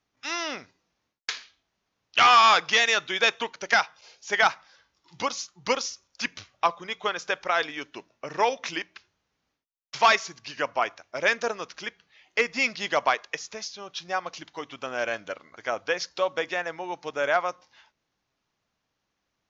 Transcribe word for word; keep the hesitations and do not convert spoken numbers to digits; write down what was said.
Ммм! А, гения дойде тук, така. Сега, бърз, бърз тип, ако никога не сте правили YouTube. Raw клип, двайсет гигабайта. Рендернат клип, един гигабайт. Естествено, че няма клип, който да не е рендерна. Така, Desktop би джи не му го подаряват.